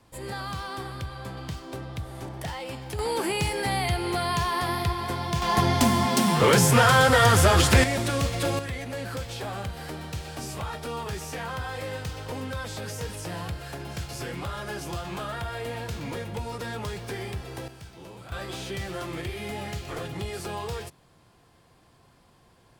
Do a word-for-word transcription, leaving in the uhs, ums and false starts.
Весна назавжди тут у рідних очах, свято висяє у наших серцях, зима не зламає, ми будемо йти, Луганщина мріє про дні золоті.